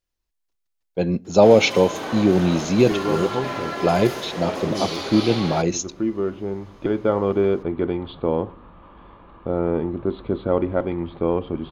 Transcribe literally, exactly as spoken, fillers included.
Wenn Sauerstoff ionisiert wird, bleibt nach dem Abkühlen meist the free version. Get it downloaded and get it installed. Uh, in this case, I already have it installed, so just